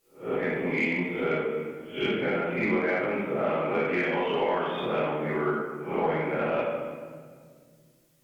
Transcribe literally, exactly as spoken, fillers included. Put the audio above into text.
Uh, and we uh, just kind of see what happens. Uh, but yeah, most of ours, uh, we were going uh,